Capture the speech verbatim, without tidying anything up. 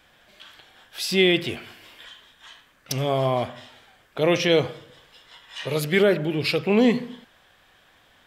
все эти. Короче, разбирать буду шатуны.